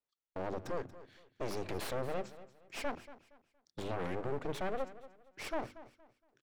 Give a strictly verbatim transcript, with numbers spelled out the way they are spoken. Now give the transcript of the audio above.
Or the third, is he conservative? Sure. Is he a rambling conservative? Sure.